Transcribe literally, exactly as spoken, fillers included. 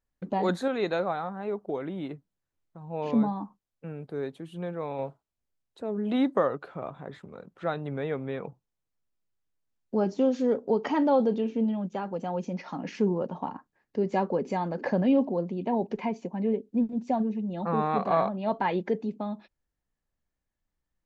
我一般这里的好像还有果粒，然后，是吗？嗯，对，就是那种叫 Liberk 还是什么，不知道你们有没有？我就是我看到的就是那种加果酱，我以前尝试过的话，都加果酱的，可能有果粒，但我不太喜欢，就是那个酱就是黏啊糊糊的，然后啊，你要把一个地方